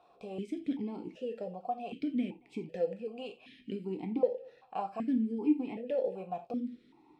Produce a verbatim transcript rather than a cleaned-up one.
thế rất thuận lợi khi có mối quan hệ tốt đẹp, truyền thống hữu nghị đối với Ấn Độ, à, khá gần gũi với Ấn Độ về mặt tôn